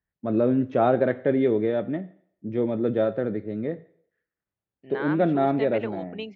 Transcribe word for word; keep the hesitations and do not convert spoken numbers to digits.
मतलब इन चार कैरेक्टर ये हो गए अपने जो मतलब ज्यादातर दिखेंगे, तो नाम उनका नाम सोचते क्या हैं पहले रखना है? ओपनिंग